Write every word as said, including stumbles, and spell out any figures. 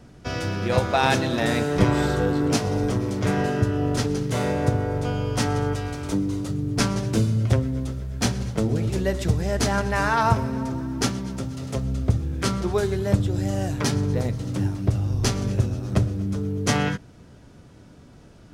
Your body language says it all. The way you let your hair down now, the way you let your hair down.